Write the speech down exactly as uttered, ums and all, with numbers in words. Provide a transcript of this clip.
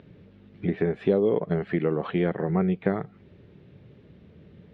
Licenciado en Filología Románica.